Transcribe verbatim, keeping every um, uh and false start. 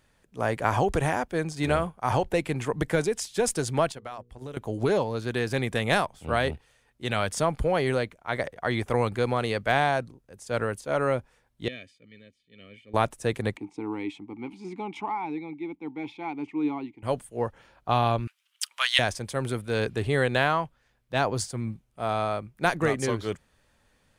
Like, I hope it happens, you yeah. know. I hope they can, dr- because it's just as much about political will as it is anything else, mm-hmm. right? You know, at some point, you're like, I got, are you throwing good money at bad, et cetera, et cetera? Yes. I mean, that's, you know, there's a lot to take into consideration. But Memphis is going to try. They're going to give it their best shot. That's really all you can hope for. Um, but, yes, in terms of the, the here and now, that was some uh, not great not news. So good.